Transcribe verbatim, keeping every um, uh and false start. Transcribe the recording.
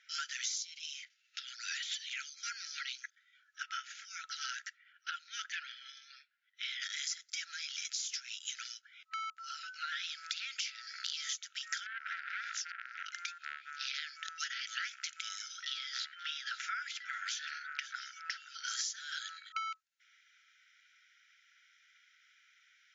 Mother City. Alright, so you know, one morning, about four o'clock, I'm walking home, and there's a dimly lit street, you know. Uh, my intention is to become a astronaut, and what I'd like to do is be the first person to go to the sun.